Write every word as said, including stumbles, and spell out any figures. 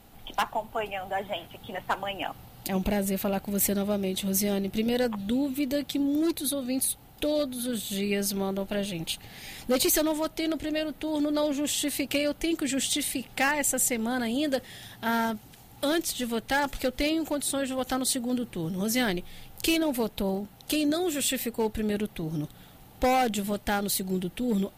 que está acompanhando a gente aqui nessa manhã. É um prazer falar com você novamente, Rosiane. Primeira dúvida que muitos ouvintes todos os dias mandam pra gente. Letícia, eu não votei no primeiro turno, não justifiquei, eu tenho que justificar essa semana ainda, ah, antes de votar, porque eu tenho condições de votar no segundo turno. Rosiane, quem não votou, quem não justificou o primeiro turno, pode votar no segundo turno